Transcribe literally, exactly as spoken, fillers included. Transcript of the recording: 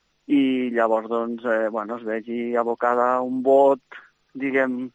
i llavors doncs, eh, bueno, es vegi abocada a un vot, diguem,